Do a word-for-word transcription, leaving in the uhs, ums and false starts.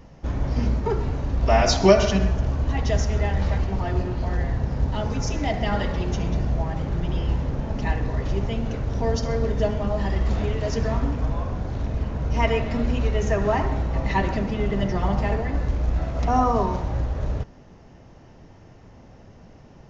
Last question. Hi, Jessica, down in front from the Hollywood Reporter. Um, we've seen that now that Game Change has won in many categories. Do you think Horror Story would have done well had it competed as a drama? Had it competed as a what? Had it competed in the drama category? Oh.